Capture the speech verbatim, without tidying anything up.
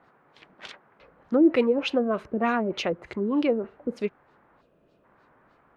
Ну и, конечно, вторая часть книги посвящена